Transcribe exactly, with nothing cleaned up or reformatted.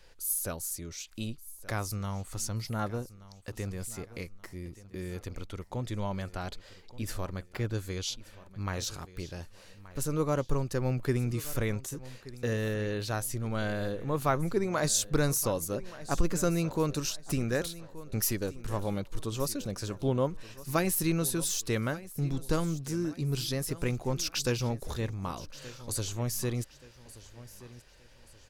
Celsius e, caso não façamos nada, a tendência é que a temperatura continue a aumentar e de forma cada vez mais rápida. Passando agora para um tema um bocadinho diferente, uh, já assim numa uma vibe um bocadinho mais esperançosa, a aplicação de encontros Tinder, conhecida provavelmente por todos vocês, nem que seja pelo nome, vai inserir no seu sistema um botão de emergência para encontros que estejam a correr mal. Ou seja, vão inserir...